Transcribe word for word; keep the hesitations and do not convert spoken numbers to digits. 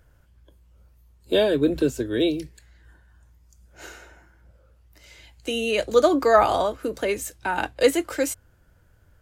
Yeah, I wouldn't disagree. The little girl who plays, uh, is it Chris?